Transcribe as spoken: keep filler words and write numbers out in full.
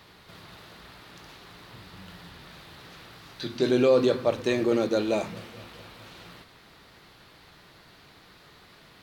Tutte le lodi appartengono ad Allah.